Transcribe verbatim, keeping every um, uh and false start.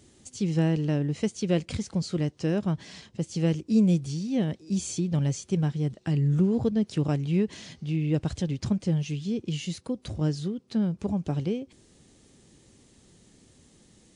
Festival, le festival Christ Consolateur, festival inédit ici dans la cité Mariade à Lourdes qui aura lieu du, à partir du trente et un juillet et jusqu'au trois août. Pour en parler,